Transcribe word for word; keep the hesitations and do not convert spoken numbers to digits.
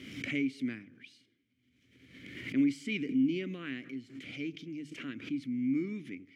Pace matters. And we see that Nehemiah is taking his time. He's moving.